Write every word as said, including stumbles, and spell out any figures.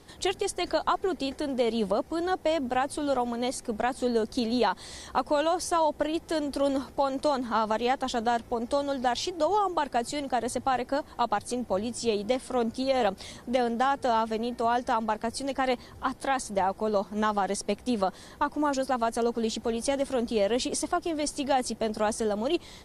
Cert este că a plutit în derivă până pe brațul românesc, brațul Chilia. Acolo s-a oprit într-un ponton. A avariat așadar pontonul, dar și două embarcațiuni care se pare că aparțin poliției de frontieră. De îndată a venit o altă embarcațiune care a tras de acolo nava respectivă. Acum a ajuns la fața locului și poliția de frontieră și se fac investigații pentru a se lămuri